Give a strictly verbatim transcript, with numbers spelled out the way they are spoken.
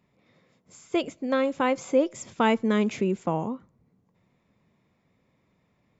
six nine five six five nine three four